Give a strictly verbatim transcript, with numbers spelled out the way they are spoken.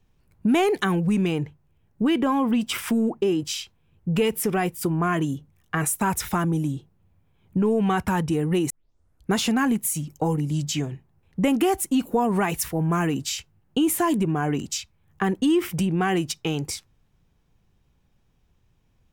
Men and women wey don reach full age get right to marry and start family, no matter their race, nationality or religion. Dem get equal rights for marriage, inside the marriage, and if the marriage end.